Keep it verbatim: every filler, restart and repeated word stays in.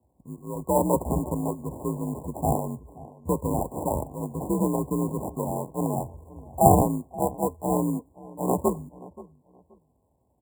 Regardless of what decisions to turn, looking at stuff, and decision making is a skill, anyway. Um, and, and, and I think